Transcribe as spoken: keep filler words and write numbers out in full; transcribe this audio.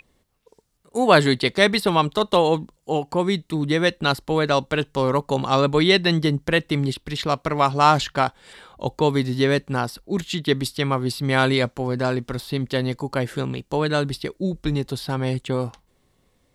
Uvažujte, keby som vám toto o, o kovid devätnásť povedal pred pol rokom, alebo jeden deň predtým, než prišla prvá hláška o kovid devätnásť, určite by ste ma vysmiali a povedali, prosím ťa, nekúkaj filmy. Povedali by ste úplne to samé, čo